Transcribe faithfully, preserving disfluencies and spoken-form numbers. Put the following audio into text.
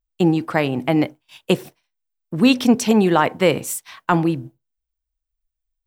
in Ukraine. And if we continue like this and we